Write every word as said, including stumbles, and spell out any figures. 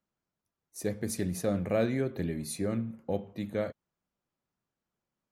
Se ha especializado en radio, televisión, óptica.